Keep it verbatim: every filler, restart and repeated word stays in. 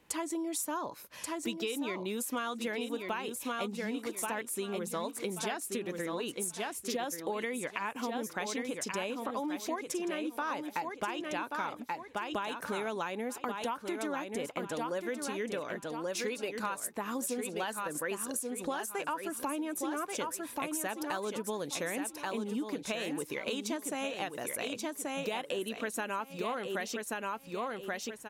Tizing yourself. Tizing Begin yourself. your new smile journey Begin with Byte, and you could start seeing results in just two to three weeks. In just two just to three order weeks. your at-home just impression kit today for only fourteen ninety-five at byte dot com. Byte Clear Aligners are doctor-directed and delivered to your door. Treatment costs thousands less than braces. Plus, they offer financing options, accept eligible insurance, and you can pay with your H S A F S A. Get eighty percent off your impression.